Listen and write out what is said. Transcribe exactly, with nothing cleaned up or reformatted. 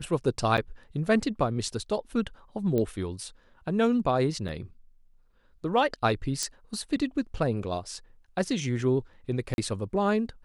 was of the type invented by Mister Stopford of Moorfields and known by his name. The right eyepiece was fitted with plain glass, as is usual in the case of a blind